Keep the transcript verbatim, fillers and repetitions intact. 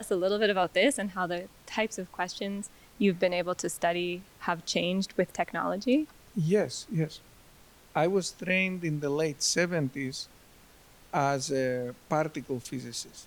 a little bit about this and how the types of questions you've been able to study have changed with technology? Yes, yes. I was trained in the late seventies as a particle physicist.